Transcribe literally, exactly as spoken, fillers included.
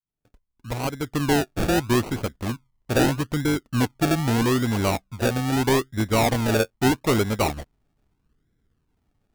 ഭാരതത്തിന്റെ സ്വദേശശക്തി രാജ്യത്തിന്റെ മുക്കിലും മൂലയിലുമുള്ള ജനങ്ങളുടെ വികാരങ്ങളെ ഉൾക്കൊള്ളുന്നതാണ്.